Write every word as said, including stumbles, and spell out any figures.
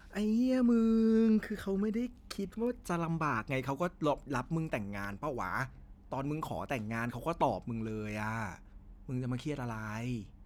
ไอ้เหี้ยมึงคือเขาไม่ได้คิดว่าจะลำบากไงเขาก็รับรับมึงแต่งงานเป้าวะตอนมึงขอแต่งงานเขาก็ตอบมึงเลยอะมึงจะมาเครียดอะไร